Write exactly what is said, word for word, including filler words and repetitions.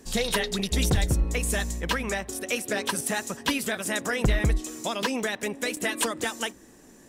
Change that, we need three stacks ASAP, and bring Matt the ace back, cause half of these rappers have brain damage. All the lean rapping, face tats are upped out like